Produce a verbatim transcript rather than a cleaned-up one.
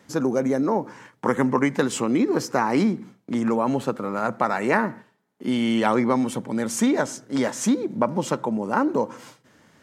ese lugar ya no. Por ejemplo, ahorita el sonido está ahí y lo vamos a trasladar para allá. Y ahí vamos a poner sillas y así vamos acomodando.